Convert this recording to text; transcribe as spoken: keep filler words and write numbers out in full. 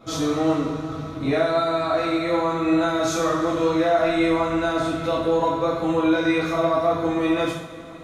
المسلمون يا أيها الناس اعبدوا يا أيها الناس اتقوا ربكم الذي خلقكم من نفس